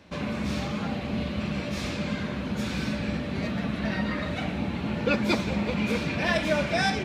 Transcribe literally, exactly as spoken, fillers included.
Hey, you okay?